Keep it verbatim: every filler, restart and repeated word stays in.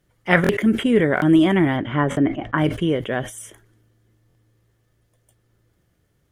Every computer on the Internet has an I P address.